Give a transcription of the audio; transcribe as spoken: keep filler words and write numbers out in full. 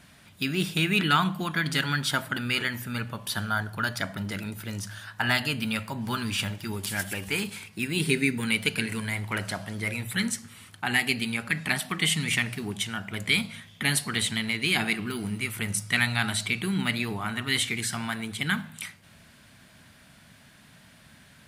ఇవి heavy long coated German shepherd male and female pups అన్న అని కూడా చెప్పడం జరిగింది ఫ్రెండ్స్. అలాగే దీని యొక్క బోన్ విషయానికి వచ్చినట్లయితే ఇవి హెవీ బోన్ అయితే కలిగి ఉన్నాయని కూడా చెప్పడం జరిగింది ఫ్రెండ్స్. అలాగే దీని యొక్క ట్రాన్స్పోర్టేషన్ విషయానికి వచ్చినట్లయితే ట్రాన్స్పోర్టేషన్ అనేది అవైలబుల్ ఉంది ఫ్రెండ్స్. తెలంగాణ స్టేటు మరియు ఆంధ్రప్రదేశ్ స్టేట్కి సంబంధించిన